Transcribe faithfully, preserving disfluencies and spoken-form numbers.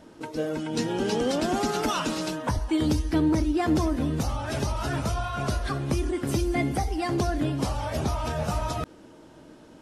कमरिया मोरे